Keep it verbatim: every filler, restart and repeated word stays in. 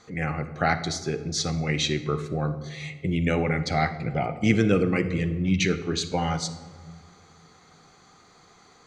now have practiced it in some way, shape, or form, and you know what I'm talking about. Even though there might be a knee-jerk response,